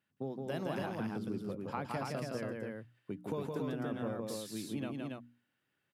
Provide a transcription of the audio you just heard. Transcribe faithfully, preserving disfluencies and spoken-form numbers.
Well, well then, then what happens, happens is we put podcasts, podcasts out there, there, we quote them in our books, we, you know, you know